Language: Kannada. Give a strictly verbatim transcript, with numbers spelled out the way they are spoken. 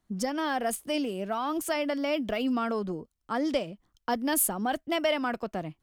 ಜನ ರಸ್ತೆಲಿ ರಾಂಗ್ ಸೈಡಲ್ಲೇ ಡ್ರೈವ್ ಮಾಡೋದು ಅಲ್ದೇ ಅದ್ನ ಸಮರ್ಥ್ನೆ ಬೇರೆ ಮಾಡ್ಕೊತಾರೆ.